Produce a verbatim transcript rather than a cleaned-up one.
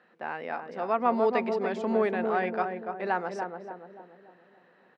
Ja se on varmaan muutenkin semmoinen sumuinen aika elämässä.